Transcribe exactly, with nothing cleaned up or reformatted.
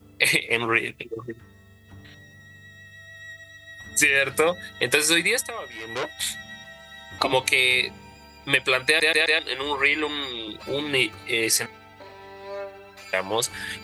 en, re- ¿cierto? Entonces hoy día estaba viendo como que me plantean en un reel un, un eh, escenario, digamos,